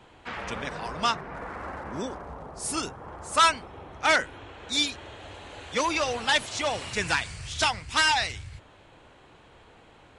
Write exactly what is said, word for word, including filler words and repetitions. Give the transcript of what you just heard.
准备好了吗？五、四、三、二、一，悠悠 Live Show 现在上拍。